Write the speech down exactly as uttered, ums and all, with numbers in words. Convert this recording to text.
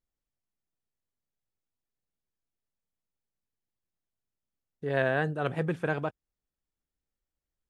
يا انا بحب الفراخ بقى.